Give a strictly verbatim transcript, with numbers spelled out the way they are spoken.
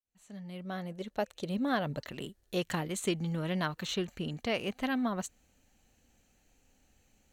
සන නිර්මාණ ඉදිරිපත් කිරීම ආරම්භ කළේ. ඒ කාලේ සිඩ්නි නුවර නවක ශිල්පීන්ට එතරම් අවස්ථා